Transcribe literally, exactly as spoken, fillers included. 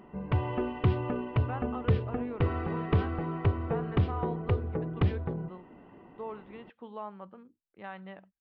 Ben arı arıyorum. O yüzden ben mesela aldığım gibi duruyor Kindle. Doğru düzgün hiç kullanmadım. Yani